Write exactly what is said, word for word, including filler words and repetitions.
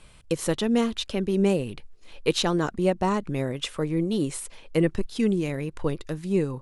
If such a match can be made, it shall not be a bad marriage for your niece in a pecuniary point of view.